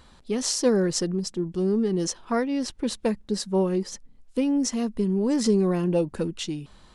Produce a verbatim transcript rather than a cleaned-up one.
"Yes, sir," said Mister Bloom in his heartiest prospectus voice. "Things have been whizzing around Okochee."